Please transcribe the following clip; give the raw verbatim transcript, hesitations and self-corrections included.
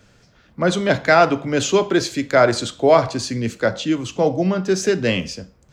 Mas o mercado começou a precificar esses cortes significativos com alguma antecedência.